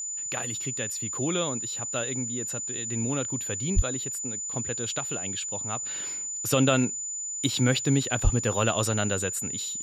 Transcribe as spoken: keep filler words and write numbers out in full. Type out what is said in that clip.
geil, ich krieg da jetzt viel Kohle und ich habe da irgendwie jetzt hat den Monat gut verdient, weil ich jetzt eine komplette Staffel eingesprochen habe, sondern ich möchte mich einfach mit der Rolle auseinandersetzen. Ich